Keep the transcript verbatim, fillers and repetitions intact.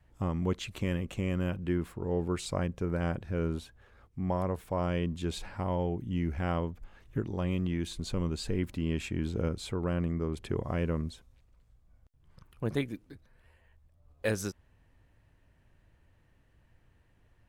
Um, what you can and cannot do for oversight to that has modified just how you have your land use and some of the safety issues uh, surrounding those two items. Well, I think that as a